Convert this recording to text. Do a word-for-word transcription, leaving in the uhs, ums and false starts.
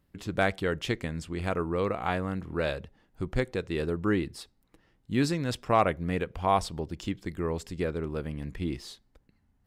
To the backyard chickens, we had a Rhode Island Red who picked at the other breeds. Using this product made it possible to keep the girls together living in peace.